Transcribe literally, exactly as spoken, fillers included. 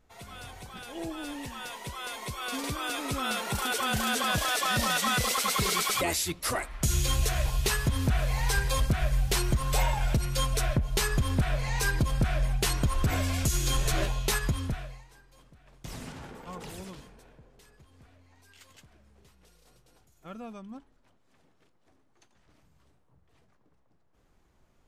That shit crack. Abi oğlum. Nerede adamlar?